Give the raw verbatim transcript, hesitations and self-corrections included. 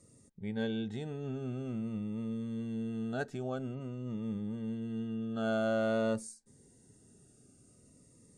من الجنة والناس